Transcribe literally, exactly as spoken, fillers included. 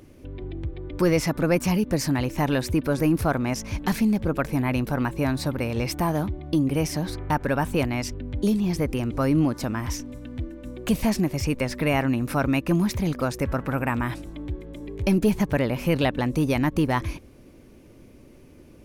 Puedes aprovechar y personalizar los tipos de informes a fin de proporcionar información sobre el estado, ingresos, aprobaciones, líneas de tiempo y mucho más. Quizás necesites crear un informe que muestre el coste por programa. Empieza por elegir la plantilla nativa